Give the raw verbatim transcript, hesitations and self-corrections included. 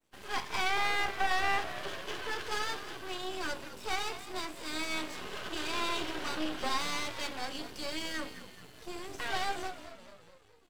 Forever. Took a screen of the text message. Yeah, you want me back, I know you do. You said